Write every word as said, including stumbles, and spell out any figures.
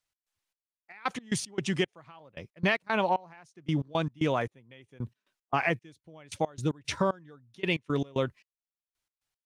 after you see what you get for Holiday. And that kind of all has to be one deal, I think, Nathan, uh, at this point, as far as the return you're getting for Lillard.